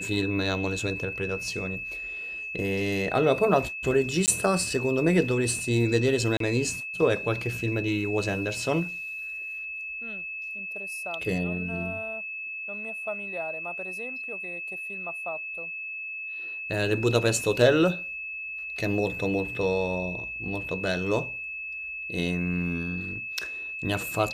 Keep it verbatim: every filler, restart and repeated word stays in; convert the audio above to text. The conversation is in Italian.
film e amo le sue interpretazioni. E, allora, poi un altro regista, secondo me, che dovresti vedere se non hai mai visto, è qualche film di Wes Anderson, Mm, interessante, non, che eh, non mi è familiare, ma per esempio che, che film ha fatto? è The Budapest Hotel, che è molto molto molto bello. E, mm, ne ha fatti